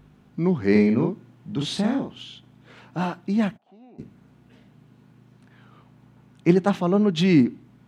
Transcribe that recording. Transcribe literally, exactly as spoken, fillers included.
no reino dos céus. Ah, e aqui, ele está falando de